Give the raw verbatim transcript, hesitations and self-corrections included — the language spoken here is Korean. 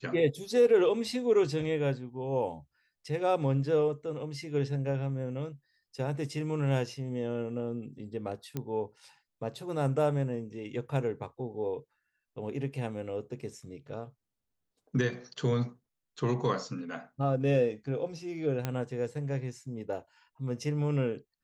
자, 예, 주제를 음식으로 정해가지고 제가 먼저 어떤 음식을 생각하면은 저한테 질문을 하시면은 이제 맞추고 맞추고 난 다음에는 이제 역할을 바꾸고 뭐 이렇게 하면 어떻겠습니까? 네, 좋은, 좋을 것 같습니다. 아, 네. 그 음식을 하나 제가 생각했습니다. 한번 질문을